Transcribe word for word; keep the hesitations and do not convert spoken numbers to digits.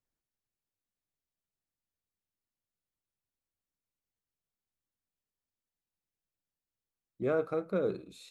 Ya kanka,